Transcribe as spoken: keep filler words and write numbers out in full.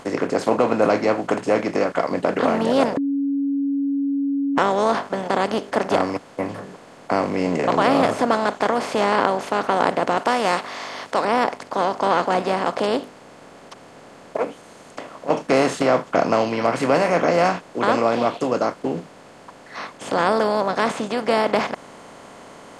Jadi kerja, semoga bentar lagi aku kerja gitu ya Kak, minta doanya. Amin. Allah bentar lagi kerja. Amin. Amin ya. Pokoknya Allah. Semangat terus ya Aufa, kalau ada apa-apa ya pokoknya kalau kalau aku aja, oke? Okay? Oke, siap Kak Naomi. Makasih banyak ya Kak ya, udah okay. ngeluangin waktu buat aku. Selalu, makasih juga dah.